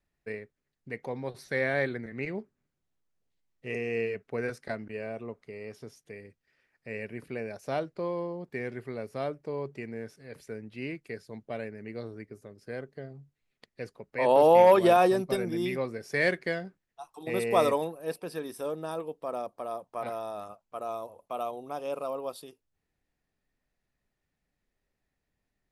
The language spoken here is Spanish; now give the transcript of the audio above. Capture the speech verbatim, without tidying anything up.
de, de cómo sea el enemigo. Eh, puedes cambiar lo que es este eh, rifle de asalto, tienes rifle de asalto, tienes F S M G, que son para enemigos así que están cerca, escopetas, oh, que ya, ya son para enemigos de cerca. Como un eh, escuadrón especializado en algo para, para, para, ah, para, para una guerra o algo así.